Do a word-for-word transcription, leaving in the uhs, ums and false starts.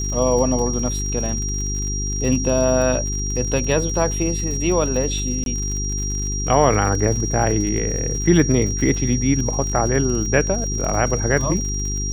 اه وانا برضو نفس الكلام. انت انت الجهاز بتاعك فيه اس اس دي ولا اتش دي دي؟ اه انا الجهاز بتاعي آه، فيه الاثنين، في اتش دي دي اللي بحط عليه الداتا الالعاب والحاجات اه دي،